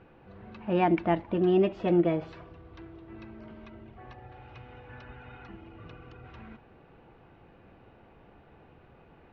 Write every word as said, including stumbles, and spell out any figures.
Ayan, thirty minutes yan guys.